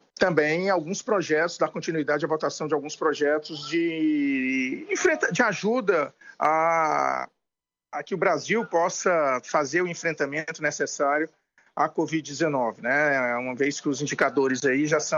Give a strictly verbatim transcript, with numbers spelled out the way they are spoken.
também alguns projetos, dar continuidade à votação de alguns projetos de, de ajuda a, a que o Brasil possa fazer o enfrentamento necessário à covid dezenove, né? Uma vez que os indicadores aí já são